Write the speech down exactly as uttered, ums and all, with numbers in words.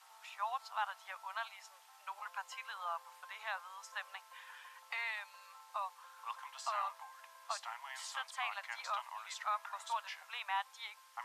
shorts, var der de her underlige sådan, nogle partiledere for det her hvide stemning. Øhm, og, og, og så taler de offentligt om, hvor stort et problem er, at de ikke